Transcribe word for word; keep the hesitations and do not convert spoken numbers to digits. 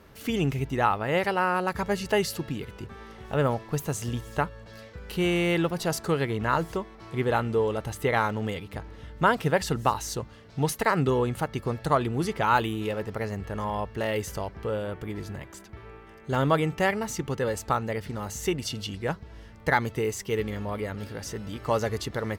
feeling che ti dava era la, la capacità di stupirti. Avevamo questa slitta che lo faceva scorrere in alto, rivelando la tastiera numerica, ma anche verso il basso, mostrando infatti i controlli musicali, avete presente, no? Play, stop, uh, previous, next. La memoria interna si poteva espandere fino a sedici giga tramite schede di memoria micro S D, cosa che ci permetteva